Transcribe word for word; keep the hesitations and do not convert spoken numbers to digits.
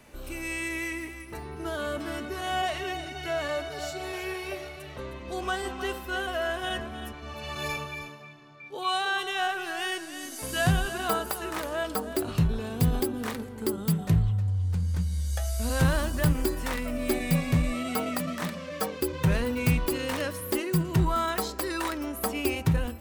ما مدى انت مشيت وما التفت، وانا من سبع سنين احلام ارتاح هدمتني، بنيت نفسي وعشت ونسيتك.